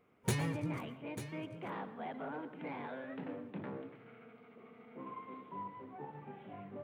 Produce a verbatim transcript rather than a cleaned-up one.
And the night at the Cobweb Hotel.